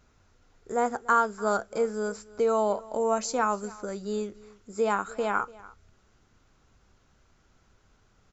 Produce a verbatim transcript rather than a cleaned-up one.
Let us is still ourselves in their hair.